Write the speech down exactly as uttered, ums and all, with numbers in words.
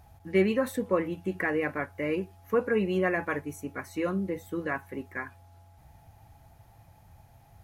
Debido a su política de apartheid, fue prohibida la participación de Sudáfrica.